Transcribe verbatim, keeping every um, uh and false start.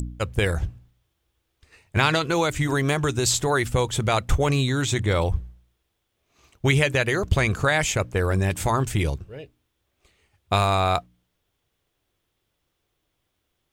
up there. And I don't know if you remember this story, folks, about twenty years ago. We had that airplane crash up there in that farm field. Right. Uh,